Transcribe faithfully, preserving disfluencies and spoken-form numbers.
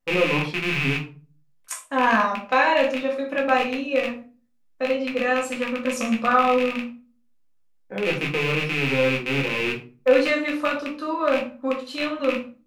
Zona Norte do Rio. Ah, para, tu já foi pra Bahia, para de graça, já foi pra São Paulo. Cara, eu fui pra vários lugares, verdade. Eu já vi foto tua curtindo.